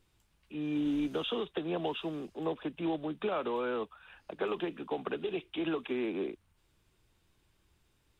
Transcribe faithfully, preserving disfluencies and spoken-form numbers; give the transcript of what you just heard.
y nosotros teníamos un, un objetivo muy claro. Eh. Acá lo que hay que comprender es qué es lo que